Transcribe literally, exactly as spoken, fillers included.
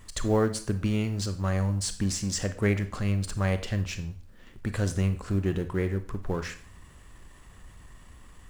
towards the beings of my own species had greater claims to my attention because they included a greater proportion.